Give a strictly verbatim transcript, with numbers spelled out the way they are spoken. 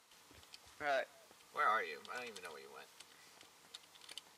Right. Where are you? I don't even know where you went.